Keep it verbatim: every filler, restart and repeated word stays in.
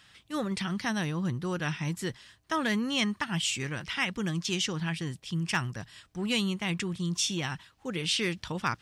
因为我们常看到有很多的孩子到了念大学了，他也不能接受他是听障的，不愿意戴助听器啊，或者是头发